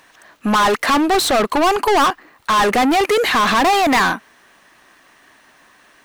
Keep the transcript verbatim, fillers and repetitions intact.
ᱢᱟᱞᱠᱷᱟᱢᱵᱚ ᱥᱚᱲᱠᱚᱣᱟᱱ ᱠᱚᱣᱟᱜ ᱟᱞᱜᱟ ᱧᱮᱞ ᱛᱤᱧ ᱦᱟᱦᱟᱲᱟᱭᱮᱱᱟ᱾